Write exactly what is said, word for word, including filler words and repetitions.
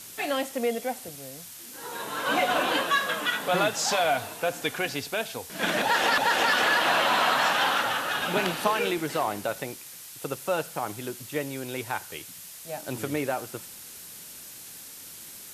Very nice to me in the dressing room. Well, that's, uh, that's the Chrissy special. When he finally resigned, I think, for the first time, he looked genuinely happy. Yeah. And for me, that was the